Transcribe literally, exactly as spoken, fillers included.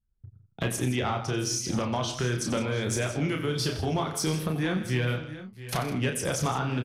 als Indie-Artist, über Moshpits, über eine sehr ungewöhnliche Promo-Aktion von dir. Wir fangen jetzt erstmal an